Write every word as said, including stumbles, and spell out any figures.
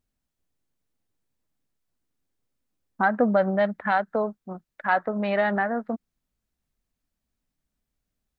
हाँ तो बंदर था तो था तो मेरा ना, तो तुम।